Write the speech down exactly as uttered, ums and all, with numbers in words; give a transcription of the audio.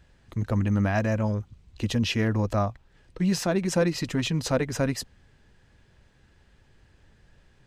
کمرے میں میں رہ رہا ہوں, کچن شیئرڈ ہوتا. تو یہ ساری کی ساری سچویشن, سارے کی ساری